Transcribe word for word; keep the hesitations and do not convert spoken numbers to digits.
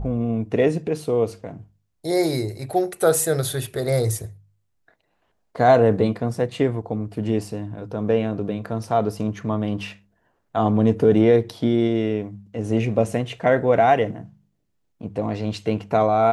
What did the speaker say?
com treze pessoas, cara. E aí, e como que tá sendo a sua experiência? Cara, é bem cansativo, como tu disse. Eu também ando bem cansado, assim, ultimamente. É uma monitoria que exige bastante carga horária, né? Então a gente tem que estar lá